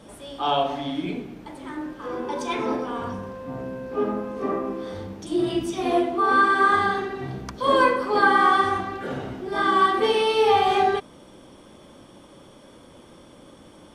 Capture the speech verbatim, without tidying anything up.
C. A V. A temper. A temper. Dites-moi pourquoi la vie est